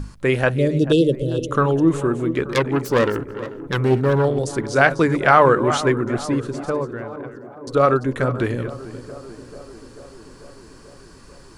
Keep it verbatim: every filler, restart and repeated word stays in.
They had in the data pad, Colonel Rufford would get Edward's letter, and they'd know almost exactly the hour at which they would receive his telegram. His daughter to come to him.